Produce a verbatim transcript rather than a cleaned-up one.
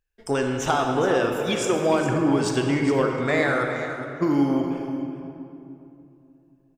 Glenn Tom Liv, he's the one who was the New York mayor who